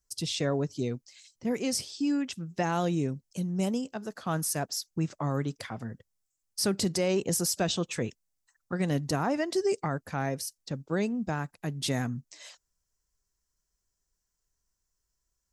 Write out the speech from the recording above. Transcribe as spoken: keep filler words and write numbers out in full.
to share with you. There is huge value in many of the concepts we've already covered. So today is a special treat. We're going to dive into the archives to bring back a gem.